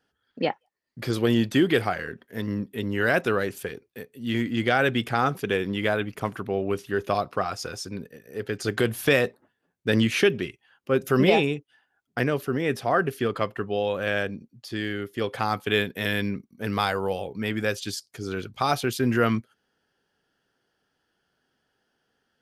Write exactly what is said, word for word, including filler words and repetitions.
Yeah. Because when you do get hired and and you're at the right fit, you you got to be confident and you got to be comfortable with your thought process. And if it's a good fit, then you should be. But for me, yeah. I know for me, it's hard to feel comfortable and to feel confident in in my role. Maybe that's just because there's imposter syndrome.